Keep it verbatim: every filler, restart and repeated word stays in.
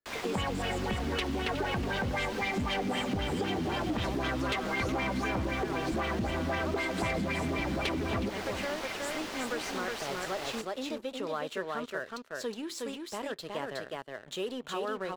Sleep Number Smart Beds let you individualize your comfort, so you sleep better together. J D Power